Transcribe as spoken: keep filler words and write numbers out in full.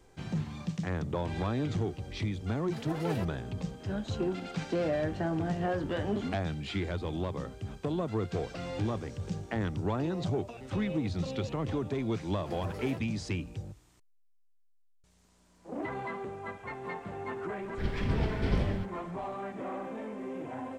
And on Ryan's Hope, she's married to one man. Don't you dare tell my husband. And she has a lover. The Love Report, Loving, and Ryan's Hope. Three reasons to start your day with love on A B C.